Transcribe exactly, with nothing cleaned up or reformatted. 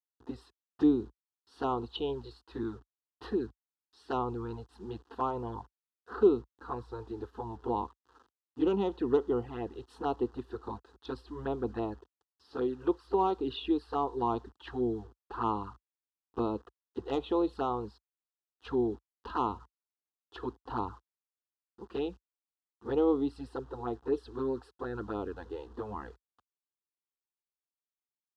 this D sound changes to T sound when it's mid-final. H consonant in the form of block. You don't have to wrap your head, it's not that difficult, just remember that. So it looks like it should sound like 좋다, but it actually sounds 좋다, 좋다. Okay? Whenever we see something like this, we will explain about it again, don't worry.